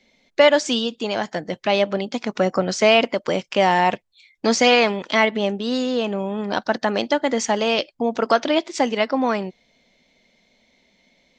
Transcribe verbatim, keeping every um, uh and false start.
Pero sí, tiene bastantes playas bonitas que puedes conocer, te puedes quedar, no sé, en Airbnb, en un apartamento que te sale, como por cuatro días te saldría como en